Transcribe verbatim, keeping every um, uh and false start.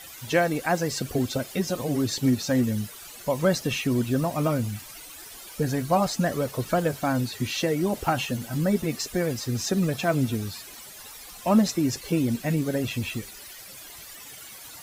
The journey as a supporter isn't always smooth sailing, but rest assured you're not alone. There's a vast network of fellow fans who share your passion and may be experiencing similar challenges. Honesty is key in any relationship.